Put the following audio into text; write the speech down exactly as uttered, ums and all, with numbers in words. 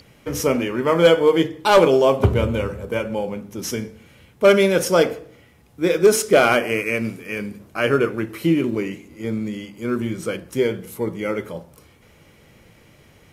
Sunday. Remember that movie? I would have loved to have been there at that moment to sing. But I mean, it's like this guy, and and I heard it repeatedly in the interviews I did for the article.